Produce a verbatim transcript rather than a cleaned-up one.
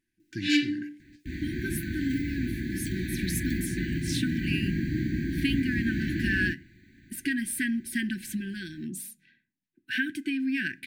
Thanksgiving. What was the law enforcement's response to this? Surely, finger in a locker is going to send, send off some alarms. How did they react?